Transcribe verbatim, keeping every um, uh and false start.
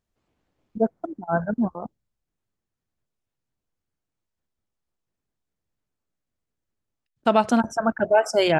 Yakınlar değil mi o? Sabahtan akşama kadar şey